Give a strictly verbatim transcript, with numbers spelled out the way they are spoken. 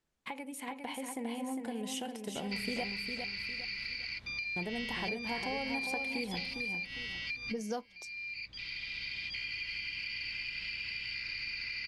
الحاجة دي ساعات بحس ان هي ممكن مش شرط تبقى مفيدة، ما دام انت حاببها طور نفسك فيها. بالظبط.